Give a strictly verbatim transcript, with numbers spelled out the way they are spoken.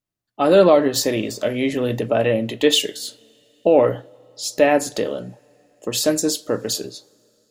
Other larger cities are usually divided into districts, or "stadsdelen", for census purposes.